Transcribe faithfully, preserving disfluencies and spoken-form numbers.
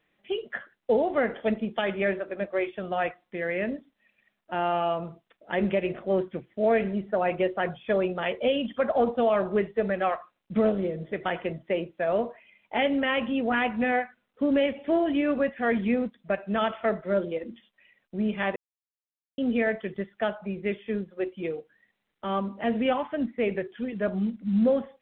think, over twenty-five years of immigration law experience. Um, I'm getting close to forty, so I guess I'm showing my age, but also our wisdom and our brilliance, if I can say so. And Maggie Wagner, who may fool you with her youth, but not her brilliance. We had a team here to discuss these issues with you. Um, as we often say, the three, the m- most